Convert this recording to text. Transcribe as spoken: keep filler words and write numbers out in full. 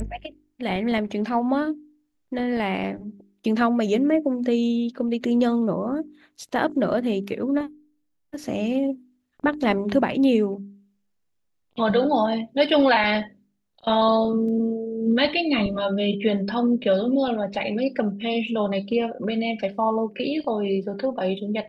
mấy cái là em làm truyền thông á, nên là truyền thông mà dính mấy công ty công ty tư nhân nữa, startup nữa thì kiểu nó nó sẽ bắt làm thứ bảy nhiều. Ờ đúng rồi, nói chung là ờ, mấy cái ngành mà về truyền thông kiểu giống như là chạy mấy campaign đồ này kia bên em phải follow kỹ rồi rồi thứ bảy chủ nhật